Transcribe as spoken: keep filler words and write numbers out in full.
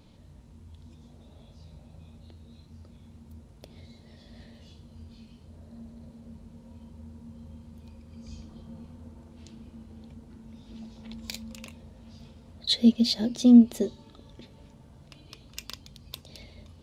这一个小镜子，